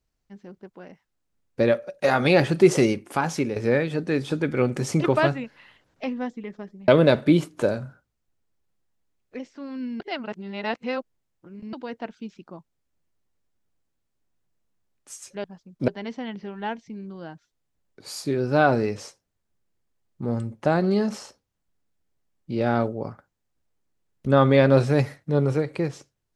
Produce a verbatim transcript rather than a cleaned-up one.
Piense, usted puede. Pero, eh, amiga, yo te hice fáciles, ¿eh? Yo te, yo te pregunté Es cinco fáciles. fácil, es fácil, es fácil, es Dame fácil. una pista. Es un... en general, no puede estar físico. C- Lo es fácil. Lo tenés en el celular sin dudas. Ciudades, montañas y agua. No, amiga, no sé. No, no sé qué es.